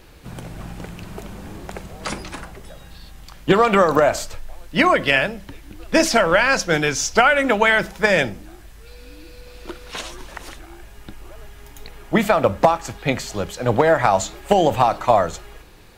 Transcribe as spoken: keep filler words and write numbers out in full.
You're under arrest. You again? This harassment is starting to wear thin. We found a box of pink slips in a warehouse full of hot cars.